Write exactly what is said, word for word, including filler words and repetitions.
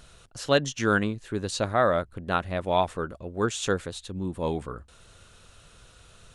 A sledge journey through the Sahara could not have offered a worse surface to move over.